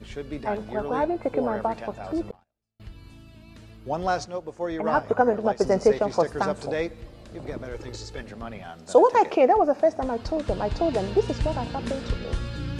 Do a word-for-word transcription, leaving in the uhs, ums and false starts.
should be done yearly or every ten thousand miles. One last note before you and ride. I have to come and do my presentation for Stanford. Up to date. You've got better things to spend your money on. So when I came, that was the first time I told them. I told them, this is what has happened to me.